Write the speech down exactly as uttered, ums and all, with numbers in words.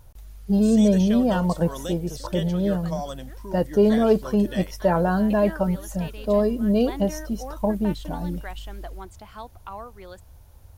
Li neniam ricevis premion, datenoj pri eksterlandaj koncertoj ne estis trovitaj.